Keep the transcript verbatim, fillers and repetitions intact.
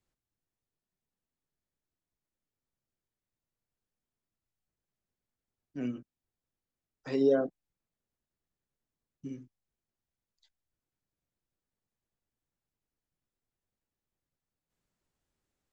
مم. هي. مم.